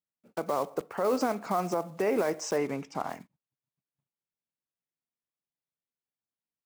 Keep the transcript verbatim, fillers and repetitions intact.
about the pros and cons of daylight saving time.